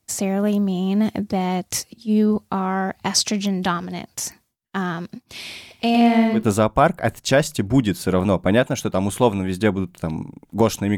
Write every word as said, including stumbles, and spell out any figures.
necessarily mean that you are estrogen dominant. Um, and... Это зоопарк отчасти будет все равно. Понятно, что там условно везде будут там ГОШные